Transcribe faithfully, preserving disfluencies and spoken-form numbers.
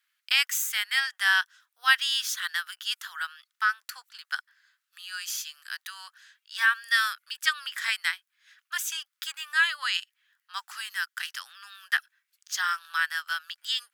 X ꯆꯦꯅꯦꯜꯗ ꯋꯥꯔꯤ ꯁꯥꯅꯕꯒꯤ ꯊꯧꯔꯝ ꯄꯥꯡꯊꯣꯛꯂꯤꯕ ꯃꯤꯑꯣꯏꯁꯤꯡ ꯑꯗꯨ ꯌꯥꯝꯅ ꯃꯤꯆꯪ ꯃꯤꯈꯥꯏ ꯅꯥꯏ꯫ ꯃꯁꯤ ꯀꯤꯅꯤꯡꯉꯥꯏ ꯑꯣꯏ꯫ ꯃꯈꯣꯏꯅ ꯀꯩꯗꯧꯅꯨꯡꯗ ꯆꯥꯡ ꯃꯥꯟꯅꯕ ꯃꯤꯠꯌꯦꯡ